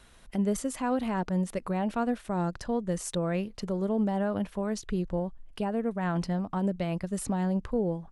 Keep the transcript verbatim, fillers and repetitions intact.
And this is how it happens that Grandfather Frog told this story to the little meadow and forest people gathered around him on the bank of the Smiling Pool.